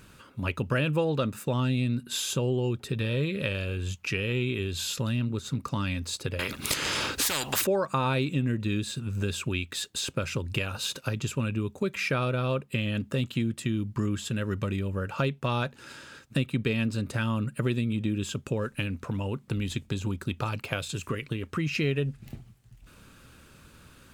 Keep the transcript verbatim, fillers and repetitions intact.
Michael Brandvold. I'm flying solo today as Jay is slammed with some clients today. So before I introduce this week's special guest, I just want to do a quick shout out and thank you to Bruce and everybody over at Hypebot. Thank you, Bands in Town. Everything you do to support and promote the Music Biz Weekly podcast is greatly appreciated.